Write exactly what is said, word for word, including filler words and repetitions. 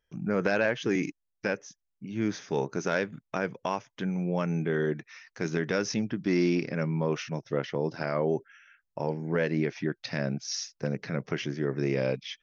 No, that actually that's useful because I've I've often wondered because there does seem to be an emotional threshold how already if you're tense, then it kind of pushes you over the edge.